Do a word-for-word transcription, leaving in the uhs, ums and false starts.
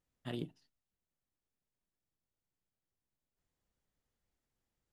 harías?